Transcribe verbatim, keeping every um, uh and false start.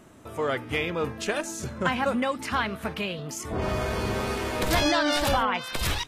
For a game of chess? I have no time for games. Let none survive.